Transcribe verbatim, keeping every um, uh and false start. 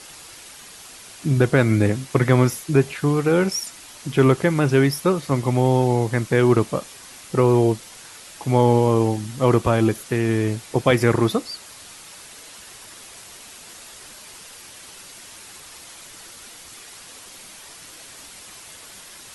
Depende, porque digamos, de shooters, yo lo que más he visto son como gente de Europa, pero como Europa del Este o países rusos.